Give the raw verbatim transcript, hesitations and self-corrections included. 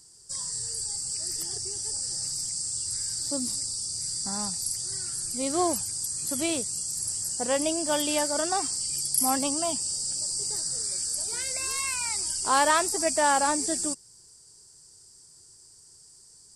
हाँ वीवू सुबह रनिंग कर लिया करो ना मॉर्निंग में, आराम से बेटा, आराम से। टू